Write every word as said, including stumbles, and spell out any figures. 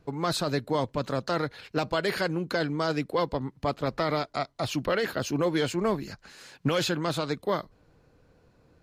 más adecuados para tratar, la pareja nunca es el más adecuado para, para tratar a, a, a su pareja, a su novio, a su novia. No es el más adecuado.